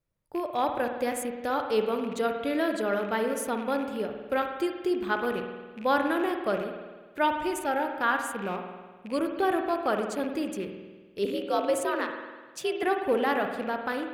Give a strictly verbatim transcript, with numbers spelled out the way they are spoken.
କୁ ଅପ୍ରତ୍ୟାଶିତ ଏବଂ ଜଟିଳ ଜଳବାୟୁ ସମ୍ବନ୍ଧୀୟ ପ୍ରତ୍ୟୁକ୍ତି ଭାବରେ ବର୍ଣ୍ଣନା କରି ପ୍ରଫେସର କାର୍ସ୍‌ଲ ଗୁରୁତ୍ୱାରୋପ କରିଛନ୍ତି ଯେ ଏହି ଗବେଷଣା ଛିଦ୍ର ଖୋଲା ରଖିବା ପାଇଁ